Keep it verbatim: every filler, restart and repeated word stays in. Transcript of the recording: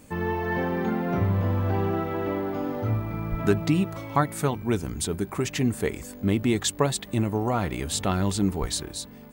The deep, heartfelt rhythms of the Christian faith may be expressed in a variety of styles and voices.